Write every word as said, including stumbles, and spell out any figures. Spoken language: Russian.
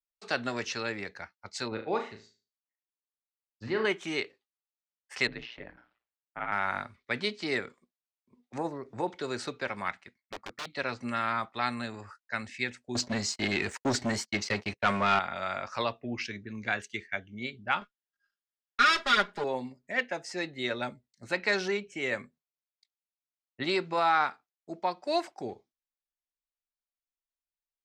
одного человека, а целый офис, сделайте следующее. А, пойдите в, в оптовый супермаркет, купите разноплановых конфет, вкусностей, вкусностей всяких там а, хлопушек, бенгальских огней, да? А потом это все дело закажите либо упаковку